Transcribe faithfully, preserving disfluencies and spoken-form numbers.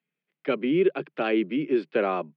کبیر اکتائی بھی اضطراب